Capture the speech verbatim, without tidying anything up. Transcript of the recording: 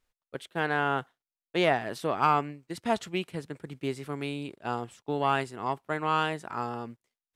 which kind of, but yeah. So um, this past week has been pretty busy for me, um, school wise and offline wise. Um,